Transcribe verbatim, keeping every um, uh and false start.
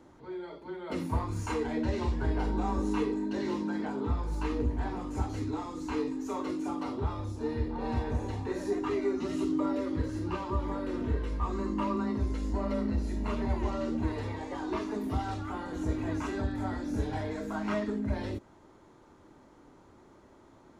Clean up, clean up. Lost it. Hey, they gon' think I lost it. They gon' think I lost it. And on top she lost it. So the top I lost it. Yeah. This shit big as a suburban. She never heard it. I'm in four lanes just swerving. She put in work in. I got less than five person. Can't see a person. Hey, if I had to pay.